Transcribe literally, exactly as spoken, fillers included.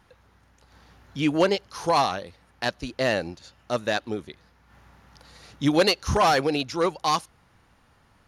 you wouldn't cry at the end of that movie. You wouldn't cry when he drove off